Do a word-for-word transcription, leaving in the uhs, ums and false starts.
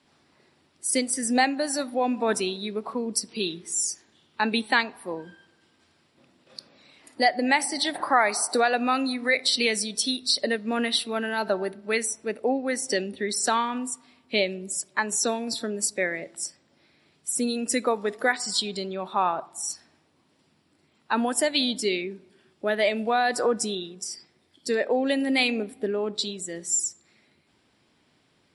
Since as members of one body you were called to peace, and be thankful. Let the message of Christ dwell among you richly as you teach and admonish one another with, wis- with all wisdom through psalms, hymns, and songs from the Spirit, singing to God with gratitude in your hearts. And whatever you do, whether in word or deed, do it all in the name of the Lord Jesus,